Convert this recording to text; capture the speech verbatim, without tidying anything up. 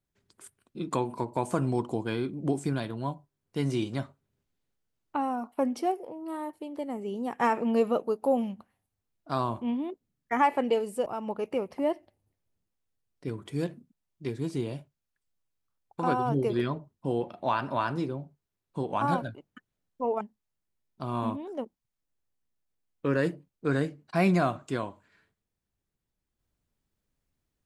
Có có có phần một của cái bộ phim này đúng không? Tên gì nhỉ? Ờ, phần trước à, phim tên là gì nhỉ? À, Người vợ cuối cùng. Ờ, Ừ hứ. Cả hai phần đều dựa vào một cái tiểu thuyết. tiểu thuyết, tiểu thuyết gì ấy? Có phải có Ờ, hồ tiểu gì thuyết. không? Hồ oán oán gì đúng không? Hồ oán hận Ờ, à? Hồ Hoàn. Ừ Ờ, hứ, đúng. ở đấy, ở đấy, hay nhờ kiểu